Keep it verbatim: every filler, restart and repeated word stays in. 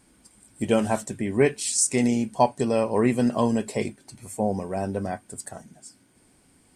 You don't have to be rich, skinny, popular, or even own a cape to perform a random act of kindness.